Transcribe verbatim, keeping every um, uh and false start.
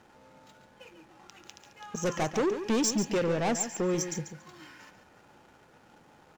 Закатун песню первый раз в поезде.